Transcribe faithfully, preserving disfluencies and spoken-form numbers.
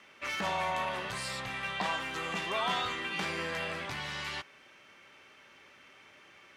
Falls on the wrong year.